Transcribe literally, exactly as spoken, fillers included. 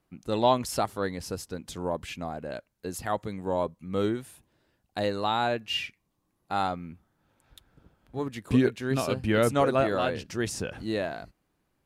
the long-suffering assistant to Rob Schneider, is helping Rob move a large, um, what would you call Bu- it, a dresser? Not a bureau, it's not a bureau. large dresser. Yeah.